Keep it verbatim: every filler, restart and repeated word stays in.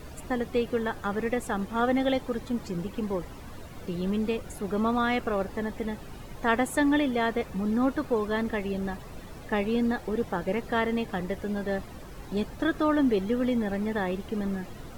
സ്ഥലത്തേക്കുള്ള അവരുടെ സംഭാവനകളെക്കുറിച്ചും ചിന്തിക്കുമ്പോൾ ടീമിന്റെ സുഗമമായ പ്രവർത്തനത്തിന് തടസ്സങ്ങളില്ലാതെ മുന്നോട്ടു പോകാൻ കഴിയുന്ന കഴിയുന്ന ഒരു പകരക്കാരനെ കണ്ടെത്തുന്നത് എത്രത്തോളം വെല്ലുവിളി നിറഞ്ഞതായിരിക്കുമെന്ന്